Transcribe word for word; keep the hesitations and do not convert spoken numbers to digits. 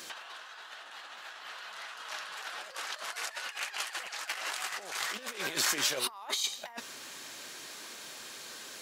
Living is visual. Harsh.